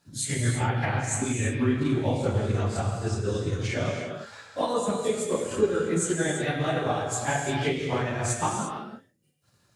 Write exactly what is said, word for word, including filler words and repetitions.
stream your podcast, leave it, review also really helps out the visibility of the show. Follow us on Facebook, Twitter, Instagram, and Letterboxd at H H Y N S Pod.